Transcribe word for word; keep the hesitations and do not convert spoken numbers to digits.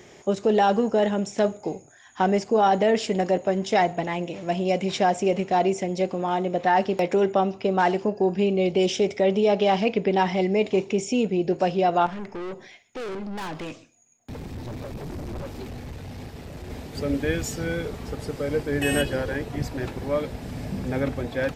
उसको लागू कर हम सबको हम इसको आदर्श नगर पंचायत बनाएंगे। वहीं अधिशासी अधिकारी संजय कुमार ने बताया कि पेट्रोल पंप के मालिकों को भी निर्देशित कर दिया गया है कि बिना हेलमेट के किसी भी दोपहिया वाहन को तेल ना दें। संदेश सबसे पहले तो ये देना चाह रहे हैं कि इस महपुरवा नगर पंचायत